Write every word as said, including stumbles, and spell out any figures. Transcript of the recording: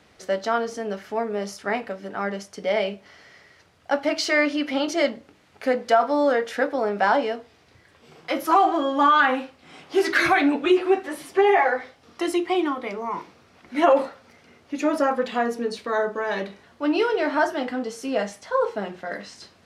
that John is in the foremost rank of an artist today. A picture he painted could double or triple in value. It's all a lie. He's growing weak with despair. Does he paint all day long? No. He draws advertisements for our bread. When you and your husband come to see us, telephone first.